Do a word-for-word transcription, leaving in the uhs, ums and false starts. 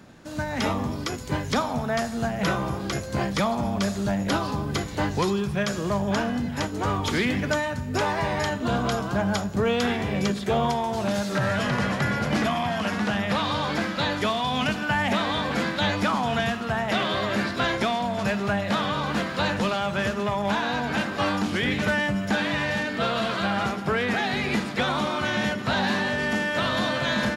Gone at last, gone at last. Well, we've had a long trick of that bad love time, praying it's gone at last, gone at last, gone at last, gone at last, gone at last. Well, I've had a long trick of that bad love time, praying it's gone at last.